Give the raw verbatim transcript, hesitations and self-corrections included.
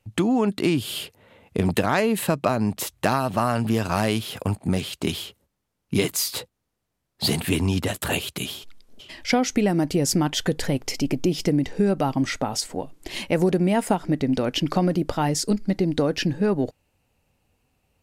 Du und ich, im Dreiverband, da waren wir reich und mächtig. Jetzt sind wir niederträchtig. Schauspieler Matthias Matschke trägt die Gedichte mit hörbarem Spaß vor. Er wurde mehrfach mit dem Deutschen Comedy-Preis und mit dem Deutschen Hörbuch